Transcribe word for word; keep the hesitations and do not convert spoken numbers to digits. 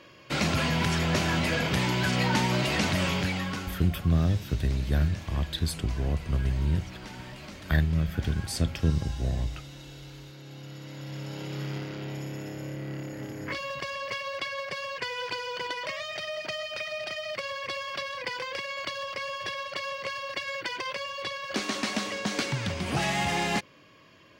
Fünfmal für den Young Artist Award nominiert, einmal für den Saturn Award.